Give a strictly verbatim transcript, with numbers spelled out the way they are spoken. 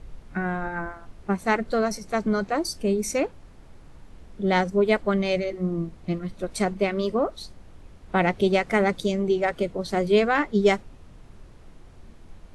a pasar todas estas notas que hice. Las voy a poner en, en nuestro chat de amigos para que ya cada quien diga qué cosas lleva y ya